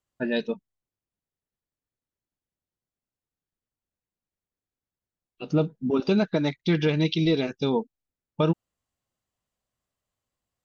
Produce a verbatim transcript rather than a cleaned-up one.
आ जाए तो। मतलब बोलते हैं ना, कनेक्टेड रहने के लिए रहते हो, पर